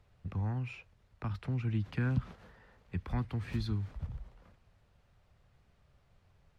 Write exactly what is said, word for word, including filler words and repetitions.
Branche, partons joli cœur, et prends ton fuseau.